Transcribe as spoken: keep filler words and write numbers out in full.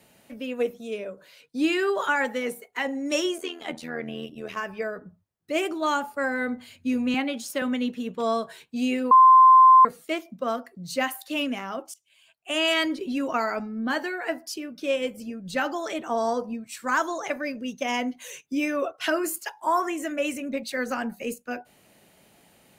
to be with you. You are this amazing attorney. You have your big law firm. You manage so many people. You, your fifth book just came out. And you are a mother of two kids. You juggle it all. You travel every weekend. You post all these amazing pictures on Facebook.